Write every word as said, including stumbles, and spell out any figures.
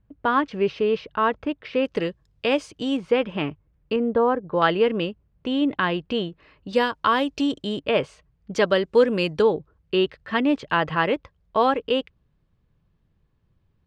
पाँच विशेष आर्थिक क्षेत्र एस ई ज़ेड हैं, इंदौर ग्वालियर में तीन आई टी या I T E S, Jabalpur में दो, एक खनिज आधारित और एक